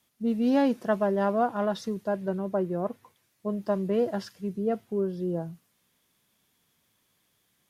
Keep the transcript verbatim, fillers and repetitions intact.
Vivia i treballava a la ciutat de Nova York, on també escrivia poesia.